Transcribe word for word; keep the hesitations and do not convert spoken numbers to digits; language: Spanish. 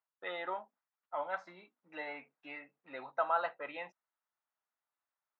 pero aún así le, que, le gusta más la experiencia